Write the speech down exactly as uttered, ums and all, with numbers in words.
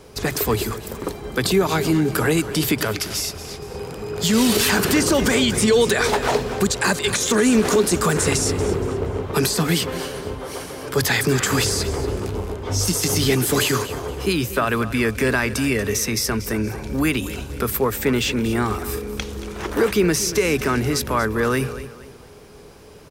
Respect for you, but you are in great difficulties. You have disobeyed the order, which have extreme consequences. I'm sorry, but I have no choice. This is the end for you. He thought it would be a good idea to say something witty before finishing me off. Rookie mistake on his part, really.